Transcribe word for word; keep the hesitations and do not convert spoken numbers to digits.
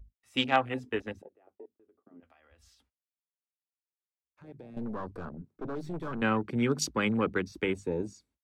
see how his business adapted to the coronavirus. Hi Ben, welcome. For those who don't know, can you explain what Bridge Space is?